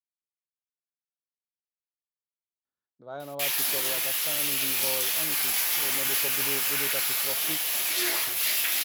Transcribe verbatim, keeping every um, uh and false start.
Dvaja nováčikovia, zastavený vývoj, oni si jednoducho budú, budú takí chvosti.